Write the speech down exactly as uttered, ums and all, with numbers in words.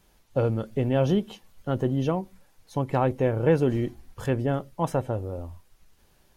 Homme énergique, intelligent, son caractère résolu prévient en sa faveur.